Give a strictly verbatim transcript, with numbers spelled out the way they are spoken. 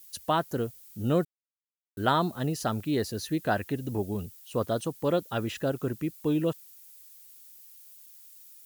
स्पात्र, नट, लांब आनी सामकी येसस्वी कारकीर्द भोगून, स्वताचो परत आविश्कार करपी पयलो